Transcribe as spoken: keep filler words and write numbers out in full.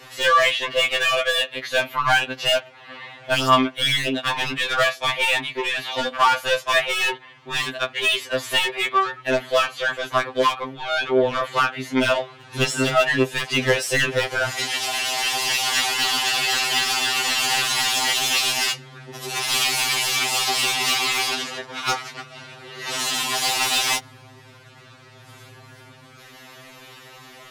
serration taken out of it, except for right at the tip. Um, and I'm going to do the rest by hand. You can do this whole process by hand with a piece of sandpaper and a flat surface like a block of wood or a flat piece of metal. This is one hundred fifty grit sandpaper.